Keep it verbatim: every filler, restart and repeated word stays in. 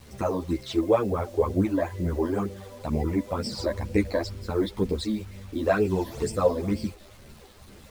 estados de Chihuahua, Coahuila, Nuevo León, Tamaulipas, Zacatecas, San Luis Potosí, Hidalgo, Estado de México.